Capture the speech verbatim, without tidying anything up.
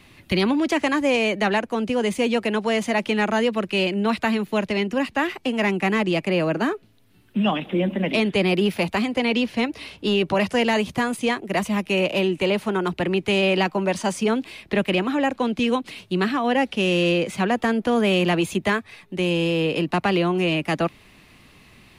Teníamos muchas ganas de, de hablar contigo. Decía yo que no puede ser aquí en la radio porque no estás en Fuerteventura, estás en Gran Canaria, creo, ¿verdad? No, estoy en Tenerife. En Tenerife, estás en Tenerife y por esto de la distancia, gracias a que el teléfono nos permite la conversación, pero queríamos hablar contigo y más ahora que se habla tanto de la visita del Papa León catorce.